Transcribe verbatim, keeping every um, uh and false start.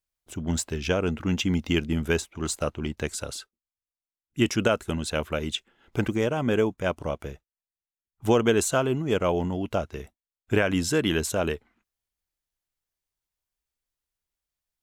sub un stejar într-un cimitir din vestul statului Texas. E ciudat că nu se află aici, pentru că era mereu pe aproape. Vorbele sale nu erau o noutate. Realizările sale